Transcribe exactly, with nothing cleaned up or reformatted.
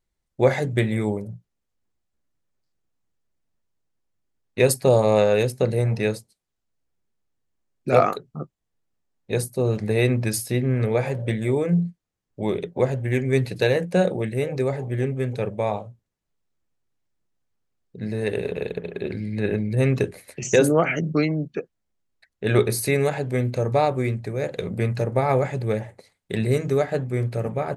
واحد بليون. يا اسطى، يا اسطى الهند يا اسطى. لا. فكر. يا اسطى الهند الصين واحد بليون، وواحد بليون بنت تلاتة، والهند واحد بليون بنت أربعة. ال... ال... الهند. يا الصين اسطى واحد بوينت. ال- الصين واحد بوينت أربعة بوينت وا... بوينت أربعة واحد واحد. الهند واحد بوينت أربعة